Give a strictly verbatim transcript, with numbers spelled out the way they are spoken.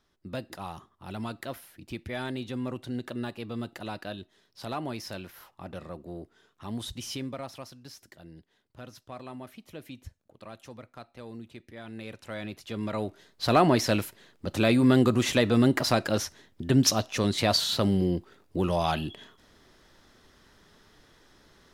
በቃ ዓለም አቀፍ ኢትዮጵያውያን የጀመሩትን ንቅናቄ በመቀላቀል ሰላማዊ ሰልፍ አደረጉ። ሐሙስ ዲሴምበር አስራ ስድስት ቀን ፐርዝ ፓርላማ ፊት ለፊት ቁጥራቸው በርካታ የሆኑ ኢትዮጵያውያንና ኤርትራውያን የተጀመረው ሰላማዊ ሰልፍ በተለያዩ መንገዶች ላይ በመንቀሳቀስ ድምጻቸውን ሲያሰሙ ውለዋል።